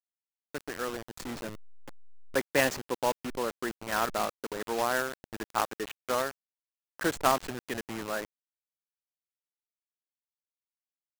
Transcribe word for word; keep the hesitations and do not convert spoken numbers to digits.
especially early in the season, like fantasy football people are freaking out about the waiver wire and who the top additions are. Chris Thompson is going to be like